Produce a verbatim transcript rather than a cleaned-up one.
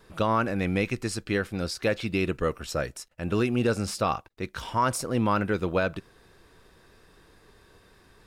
gone, and they make it disappear from those sketchy data broker sites. And Delete Me doesn't stop. They constantly monitor the web